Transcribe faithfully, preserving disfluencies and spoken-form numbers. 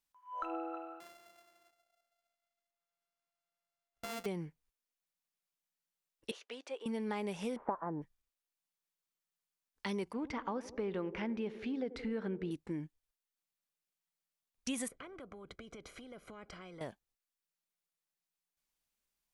Denn ich biete Ihnen meine Hilfe an. Eine gute Ausbildung kann dir viele Türen bieten. Dieses Angebot bietet viele Vorteile.